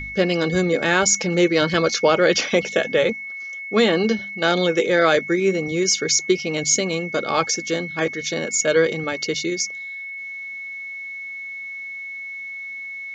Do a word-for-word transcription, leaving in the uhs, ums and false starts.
depending on whom you ask, and maybe on how much water I drank that day. Wind, not only the air I breathe and use for speaking and singing, but oxygen, hydrogen, et cetera in my tissues.